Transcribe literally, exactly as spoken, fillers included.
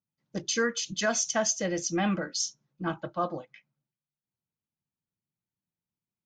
The church just tested its members, not the public.